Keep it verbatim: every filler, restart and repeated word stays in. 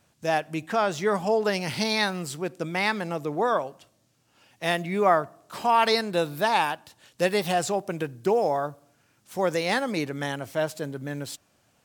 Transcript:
that because you're holding hands with the mammon of the world and you are caught into that, that it has opened a door for the enemy to manifest and to minister.